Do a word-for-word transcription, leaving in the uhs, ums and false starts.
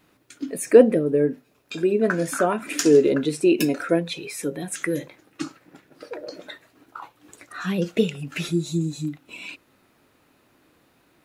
It's good though, they're leaving the soft food and just eating the crunchy, so that's good. Hi, baby.